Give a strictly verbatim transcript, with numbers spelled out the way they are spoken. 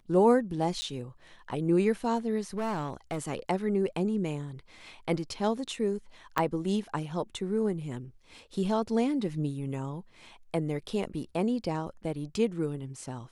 Lord bless you. I knew your father as well as I ever knew any man, and to tell the truth, I believe I helped to ruin him. He held land of me, you know, and there can't be any doubt that he did ruin himself.